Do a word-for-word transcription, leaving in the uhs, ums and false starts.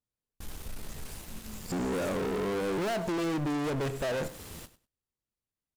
Yeah, that may be a bit better.